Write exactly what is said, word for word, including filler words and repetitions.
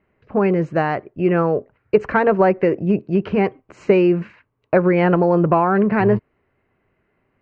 point is that, you know, it's kind of like the you, you can't save every animal in the barn kind mm-hmm. of